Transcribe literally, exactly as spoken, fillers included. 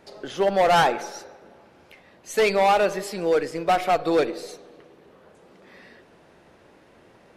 João Moraes. Senhoras e senhores embaixadores,